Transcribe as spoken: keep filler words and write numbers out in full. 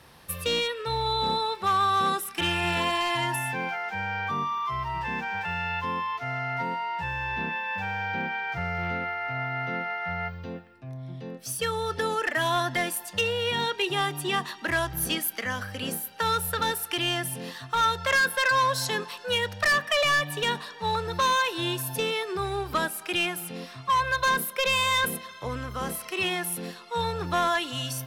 стену воскрес. Всюду радость и объятья, брат, сестра, Христос воскрес. Ад разрушен, нет проклятия, Он воистину воскрес. Он воскрес, Он воскрес, Он воистину